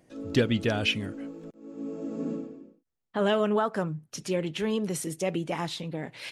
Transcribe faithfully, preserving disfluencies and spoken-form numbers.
Debbie Dachinger. Hello and welcome to Dare to Dream. This is Debbie Dachinger.